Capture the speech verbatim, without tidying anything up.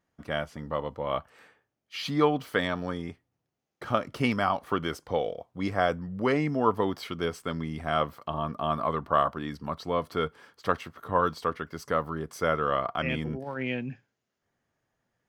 casting, blah, blah, blah. Shield family came out for this poll. We had way more votes for this than we have on, on other properties. Much love to Star Trek Picard, Star Trek Discovery, et cetera. I mean, Mandalorian.